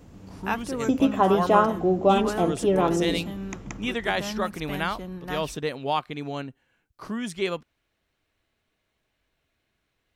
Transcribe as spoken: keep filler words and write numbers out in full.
Siti Khadija, Gugwan, and Piram. Neither guy struck anyone out, but they also didn't walk anyone. Cruz gave up